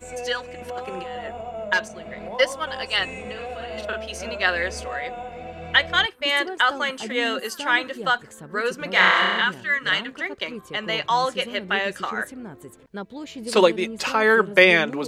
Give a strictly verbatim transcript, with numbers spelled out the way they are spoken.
Still can fucking get it. Absolutely great. This one, again, no footage, but piecing together a story. Iconic band Alkaline Trio is trying to fuck Rose McGowan after a night of drinking, and they all get hit by a car. So like the entire band was